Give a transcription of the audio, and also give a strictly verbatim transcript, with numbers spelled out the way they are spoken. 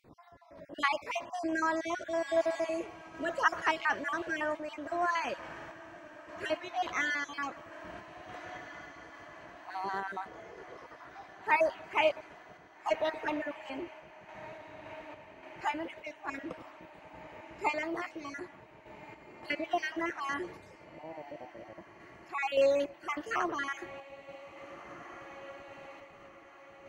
ใครใครตื่นนอนแล้วเอ่ยเมื่อเช้าใครอาบน้ำมาโรงเรียนด้วยใครไม่ได้อาบใครใครใครเป็นฟันโรงเรียนใครไม่ได้เป็นฟันใครล้างหน้าคะใครไม่ได้ล้างหน้าคะใครทานข้าวมา